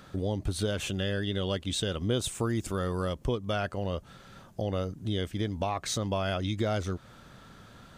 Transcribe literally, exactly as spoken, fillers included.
one possession there. You know, like you said, a missed free throw or a put back on a on a you know if you didn't box somebody out, you guys are